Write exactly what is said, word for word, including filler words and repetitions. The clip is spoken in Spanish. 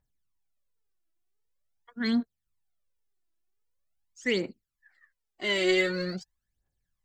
Ujú. Sí. Em,